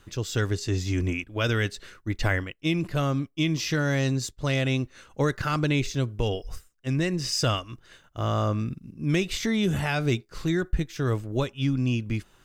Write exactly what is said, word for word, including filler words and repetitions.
financial services you need, whether it's retirement income, insurance, planning, or a combination of both, and then some. Um, make sure you have a clear picture of what you need before